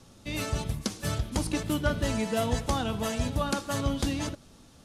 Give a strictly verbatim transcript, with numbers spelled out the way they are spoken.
Mosquito da dengue, dá um fora, vai embora pra longe.